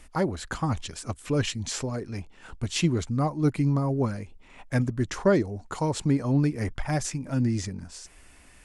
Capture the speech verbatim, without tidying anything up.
I was conscious of flushing slightly, but she was not looking my way, and the betrayal cost me only a passing uneasiness.